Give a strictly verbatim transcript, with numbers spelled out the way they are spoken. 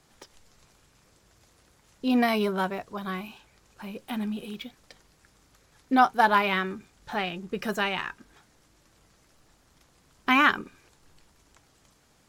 You know you love it when I play enemy agent. Not that I am playing, because I am. I am.